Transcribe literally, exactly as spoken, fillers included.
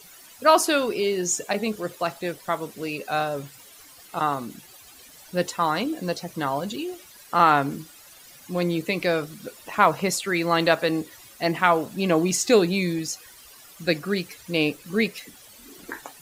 It also is, I think, reflective probably of um, the time and the technology. Um, when you think of how history lined up and, and how, you know, we still use the Greek name, Greek